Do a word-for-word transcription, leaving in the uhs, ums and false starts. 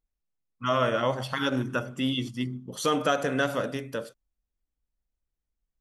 اه، يا اوحش حاجه التفتيش دي، وخصوصا بتاعت النفق دي التفتيش.